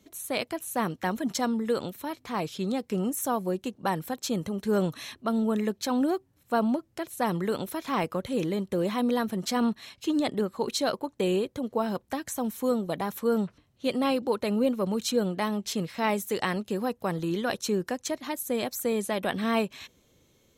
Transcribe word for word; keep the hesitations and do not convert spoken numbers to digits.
sẽ cắt giảm tám phần trăm lượng phát thải khí nhà kính so với kịch bản phát triển thông thường bằng nguồn lực trong nước, và mức cắt giảm lượng phát thải có thể lên tới hai mươi lăm phần trăm khi nhận được hỗ trợ quốc tế thông qua hợp tác song phương và đa phương. Hiện nay, Bộ Tài nguyên và Môi trường đang triển khai dự án kế hoạch quản lý loại trừ các chất hát xê ép xê giai đoạn hai.